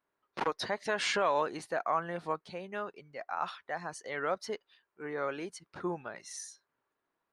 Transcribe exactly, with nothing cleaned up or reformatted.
Protector Shoal is the only volcano in the arc that has erupted rhyolite pumice.